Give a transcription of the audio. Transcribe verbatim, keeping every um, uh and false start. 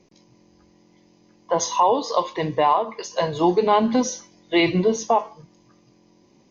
Das Haus auf dem Berg ist ein sogenanntes „redendes Wappen“.